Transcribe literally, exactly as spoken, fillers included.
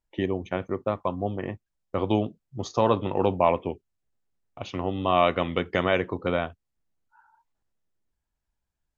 كيلو مش عارف ايه بتاع، فالمهم ايه ياخدوه مستورد من اوروبا على طول عشان هم جنب الجمارك وكده يعني.